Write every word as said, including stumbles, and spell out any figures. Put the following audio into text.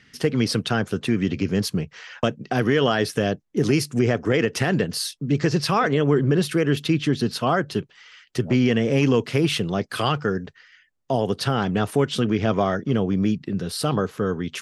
It's taken me some time for the two of you to convince me. But I realized that at least we have great attendance, because it's hard. You know, we're administrators, teachers. It's hard to to be in a, a location like Concord all the time. Now, fortunately, we have our, you know, we meet in the summer for a retreat.